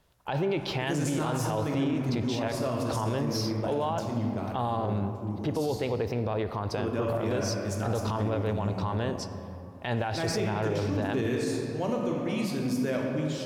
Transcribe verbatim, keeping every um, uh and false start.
I think it can be unhealthy to check comments a lot. Um, people will think what they think about your content regardless, and they'll comment whatever they want to comment, and that's just a matter of them. One of the reasons that we